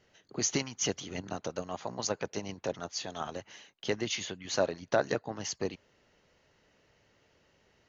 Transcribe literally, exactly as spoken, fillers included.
Questa iniziativa è nata da una famosa catena internazionale che ha deciso di usare l'Italia come esperimento.